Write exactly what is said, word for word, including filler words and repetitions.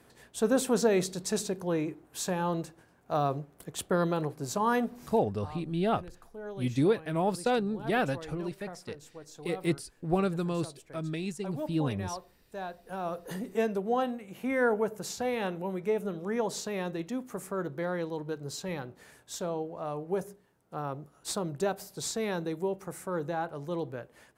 So this was a statistically sound um, experimental design. Cold, they'll um, heat me up. You do it, and all of a sudden, yeah, that totally no fixed it. it. It's one of the most substrates. amazing I will feelings. Point out that uh, in the one here with the sand, when we gave them real sand, they do prefer to bury a little bit in the sand. So uh, with um, some depth to sand, they will prefer that a little bit.